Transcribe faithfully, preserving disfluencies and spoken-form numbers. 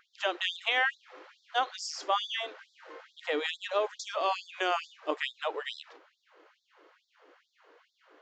Jump down here. No, this is fine. Okay, we gotta get over to. Oh no. Okay, no, we're good.